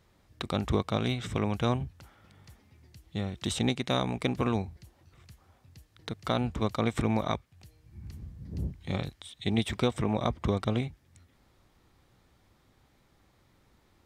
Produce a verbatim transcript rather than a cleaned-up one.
tekan dua kali volume down. Ya, di sini kita mungkin perlu tekan dua kali volume up. Ya, ini juga volume up dua kali.